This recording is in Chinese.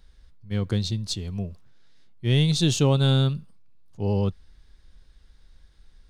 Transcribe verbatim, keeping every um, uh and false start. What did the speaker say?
没有更新节目，原因是说呢，我